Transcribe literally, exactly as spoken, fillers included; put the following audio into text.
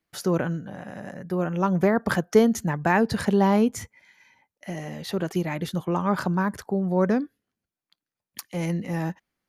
door een, uh, door een langwerpige tent naar buiten geleid, uh, zodat die rij dus nog langer gemaakt kon worden. En uh,